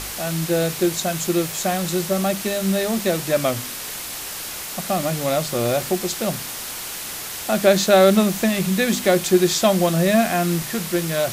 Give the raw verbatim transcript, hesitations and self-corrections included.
and uh, do the same sort of sounds as they're making in the audio demo. I can't imagine what else they're there for, but still. Okay, so another thing you can do is go to this song one here, and could bring a